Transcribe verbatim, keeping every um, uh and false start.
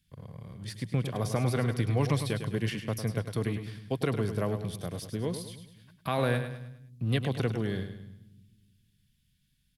vyskytnúť, ale samozrejme tých možností, ako vyriešiť pacienta, ktorý potrebuje zdravotnú starostlivosť, ale nepotrebuje